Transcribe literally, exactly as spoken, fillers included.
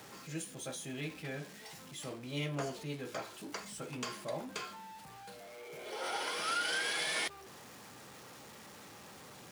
juste pour s'assurer qu'ils soient bien montés de partout, qu'ils soient uniformes.